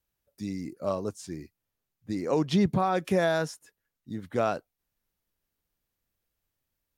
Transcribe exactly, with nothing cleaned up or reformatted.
the uh, let's see, the O G podcast. You've got